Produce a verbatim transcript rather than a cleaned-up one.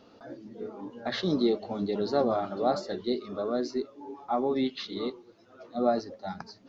Ashingiye ku ngero z'abantu basabye imbabazi abo biciye n'abazitanze